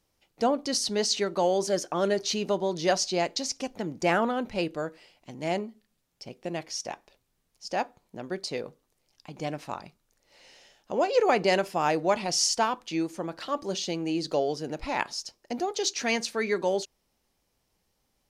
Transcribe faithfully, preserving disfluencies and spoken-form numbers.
Don't dismiss your goals as unachievable just yet. Just get them down on paper and then take the next step. Step number two, identify. I want you to identify what has stopped you from accomplishing these goals in the past. And don't just transfer your goals.